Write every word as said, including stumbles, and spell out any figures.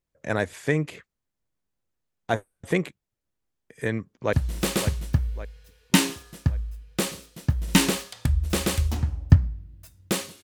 and I think, I think, in like, like, like.